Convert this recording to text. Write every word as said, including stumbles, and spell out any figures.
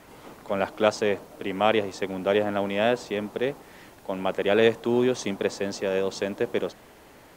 con las clases primarias y secundarias en la unidad, siempre con materiales de estudio, sin presencia de docentes, pero